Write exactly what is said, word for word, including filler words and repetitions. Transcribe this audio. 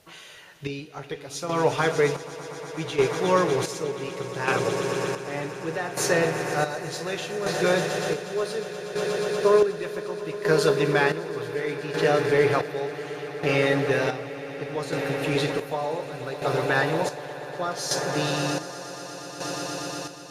The Arctic Accelero Hybrid V G A core will still be compatible. And with that said, uh, installation was good. It wasn't thoroughly difficult because of the manual. It was very detailed, very helpful, and uh, it wasn't confusing to follow, unlike other manuals. Plus, the